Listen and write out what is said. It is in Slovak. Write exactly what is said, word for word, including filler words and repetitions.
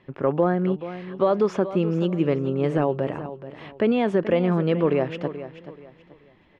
problémy, Vlado sa tým nikdy veľmi nezaoberal. Peniaze pre neho neboli až tak